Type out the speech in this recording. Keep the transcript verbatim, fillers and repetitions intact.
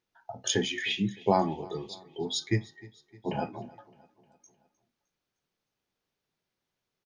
a přeživší v plánu Hotel z Polsky odhadnout.